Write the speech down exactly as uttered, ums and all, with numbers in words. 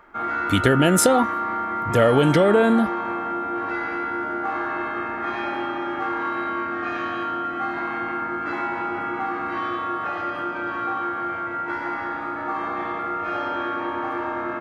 Peter Mensah, Darwin Jordan,